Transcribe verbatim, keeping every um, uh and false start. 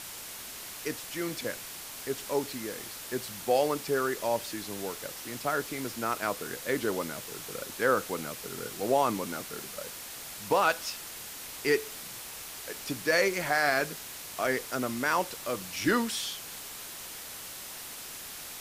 It's June tenth. It's O T As. It's voluntary off-season workouts. The entire team is not out there yet. A J wasn't out there today. Derek wasn't out there today. Lawan wasn't out there today. But it today had a, an amount of juice